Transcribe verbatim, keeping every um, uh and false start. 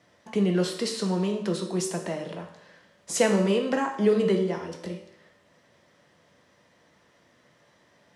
nello stesso momento su questa terra. Siamo membra gli uni degli altri.